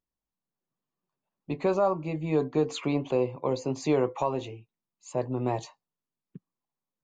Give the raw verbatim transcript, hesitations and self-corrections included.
"Because I'll give you a good screenplay or a sincere apology," said Mamet.